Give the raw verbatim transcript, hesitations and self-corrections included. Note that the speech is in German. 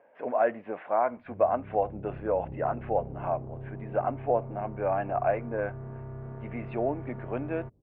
Um all diese Fragen zu beantworten, dass wir auch die Antworten haben. Und für diese Antworten haben wir eine eigene Division gegründet.